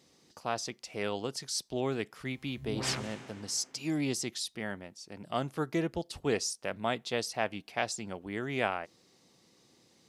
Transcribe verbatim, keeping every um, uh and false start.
classic tale, let's explore the creepy basement, the mysterious experiments, and unforgettable twists that might just have you casting a weary eye.